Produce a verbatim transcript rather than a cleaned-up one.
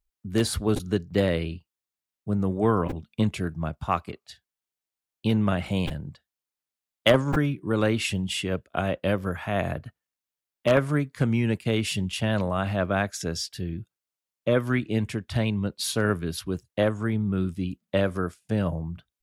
This was the day when the world entered my pocket, in my hand. Every relationship I ever had, every communication channel I have access to, every entertainment service with every movie ever filmed